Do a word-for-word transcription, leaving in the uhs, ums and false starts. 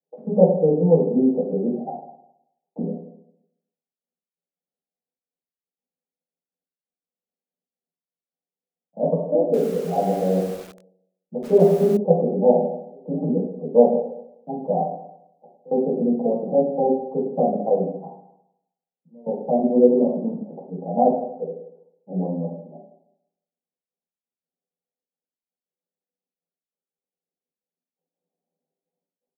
그것까지도 이유가들이 다 어떻게 나는もちろん新企画にもできるんですけど、なんか定的にこう店舗を作ったみたいなのを感じれるのがいい企画かなって思いますね。